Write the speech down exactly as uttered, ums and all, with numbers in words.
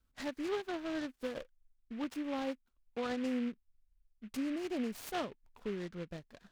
have you ever heard of the Would You Like, or I mean, do you need any soap? Queried Rebecca.